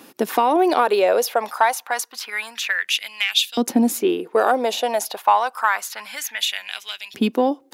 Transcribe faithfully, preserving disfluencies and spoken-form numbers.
The following audio is from Christ Presbyterian Church in Nashville, Tennessee, where our mission is to follow Christ in his mission of loving people,